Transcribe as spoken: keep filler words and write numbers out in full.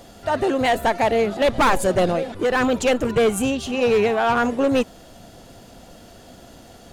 Toată lumea asta care le pasă de noi. Eram în centru de zi și am glumit.